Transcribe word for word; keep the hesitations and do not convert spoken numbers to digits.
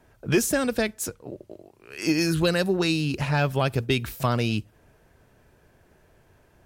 This sound effect is whenever we have like a big funny